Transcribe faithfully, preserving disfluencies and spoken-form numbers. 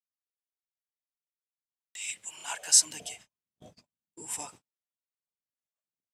Bunun arkasındaki ufak